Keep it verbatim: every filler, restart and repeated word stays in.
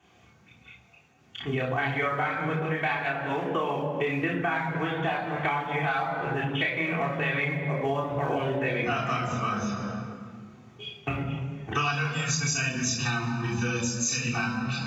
Yep, and you're back with the back as well. So in this back, which type of account you have? Is it checking or saving or both or only saving? Uh, both, both. But I don't use the savings account with the Citibank.